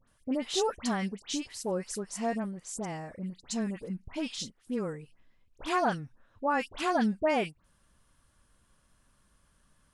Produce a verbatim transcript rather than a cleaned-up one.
In a short time the chief's voice was heard on the stair in a tone of impatient fury. "Callum! Why, Callum Beg!"